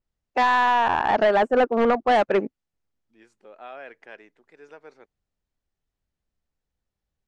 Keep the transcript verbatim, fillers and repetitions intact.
arreglárselo como uno pueda, primo. Listo. A ver, Cari, tú que eres la persona